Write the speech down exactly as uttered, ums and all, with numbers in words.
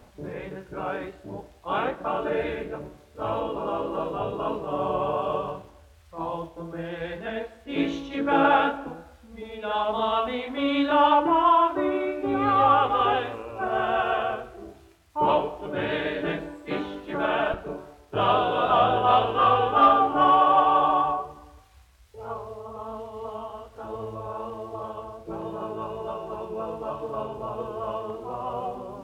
In het kruis mocht ik alleen, la la la la la la. Als у мене стищі бету, міля мамі, міля мамі, я дай свету. Als у мене стищі бету, la la la la la la. La la la la la la la la la la la la la.